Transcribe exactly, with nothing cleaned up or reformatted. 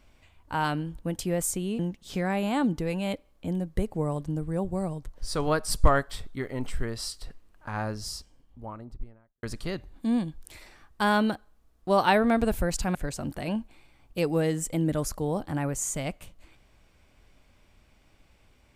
Um, went to U S C, and here I am doing it in the big world, in the real world. So what sparked your interest as wanting to be an actor as a kid? Mm. Um, well, I remember the first time for something. It was in middle school, and I was sick.